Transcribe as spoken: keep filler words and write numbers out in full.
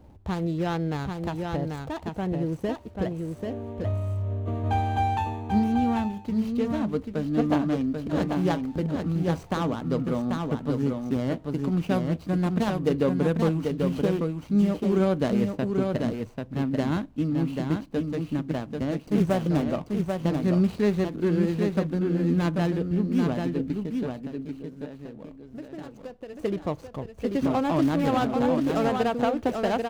pani Joanna Kasperska i pan Józef Ples. Zmieniłam rzeczywiście zawód w pewnym momencie. Jakby dostała dobrą propozycję, tylko musiało być to naprawdę dobre, bo już dobre, bo już nie uroda jest atutem, prawda? I musi być to coś naprawdę, coś ważnego. Także myślę, że to bym nadal lubiła, gdyby się zdarzyło. Myśmy na przykład Teresę Lipowską. Przecież ona też miała, ona gra cały czas teraz